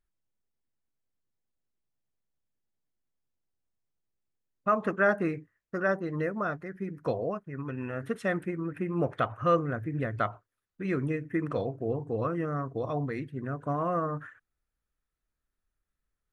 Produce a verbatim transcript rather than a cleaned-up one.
Không, thực ra thì thực ra thì nếu mà cái phim cổ thì mình ờ, thích xem phim phim một tập hơn là phim dài tập. Ví dụ như phim cổ của của ờ, của Âu Mỹ thì nó có